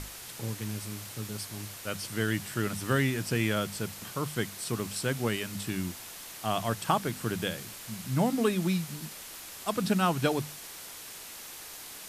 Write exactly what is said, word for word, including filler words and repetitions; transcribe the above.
organism for this one. That's very true, and it's a very it's a uh, it's a perfect sort of segue into uh, our topic for today. Normally, we up until now have dealt with